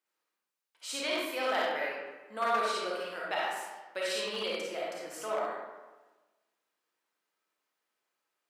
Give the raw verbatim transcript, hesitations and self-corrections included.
She didn't feel that great, nor was she looking her best, but she needed to get to the store.